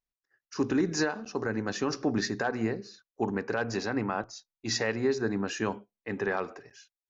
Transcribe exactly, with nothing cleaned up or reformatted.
S'utilitza sobre animacions publicitàries, curtmetratges animats i sèries d'animació, entre altres.